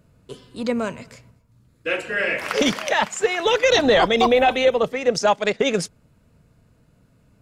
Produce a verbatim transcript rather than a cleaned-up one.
I demonic. That's correct. Yeah, see, look at him there. I mean, he may not be able to feed himself, but he can...